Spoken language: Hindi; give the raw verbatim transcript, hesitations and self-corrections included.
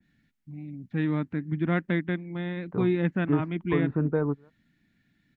हम्म, सही बात है। गुजरात टाइटन में किस कोई ऐसा किस नामी प्लेयर। पोजीशन पे है गुजरात?